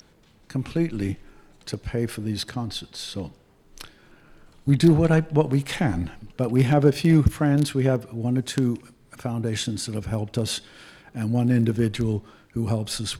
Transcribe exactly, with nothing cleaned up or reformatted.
completely to pay for these concerts. So we do what I what we can, but we have a few friends. We have one or two foundations that have helped us, and one individual who helps us